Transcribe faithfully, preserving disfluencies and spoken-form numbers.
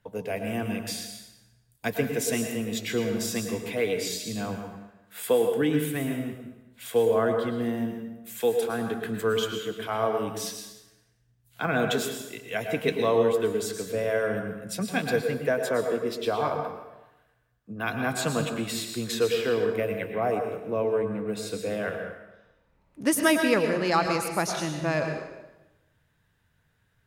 well, the dynamics. I think the same thing is true in a single case, you know, full briefing, full argument, full time to converse with your colleagues. I don't know, just, I think it lowers the risk of error, and, and sometimes I think that's our biggest job. Not not so much be, being so sure we're getting it right, but lowering the risks of error. This might be a really obvious question, but